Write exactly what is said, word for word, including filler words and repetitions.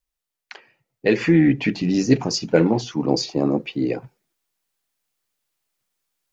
Elle fut utilisée principalement sous l'Ancien Empire.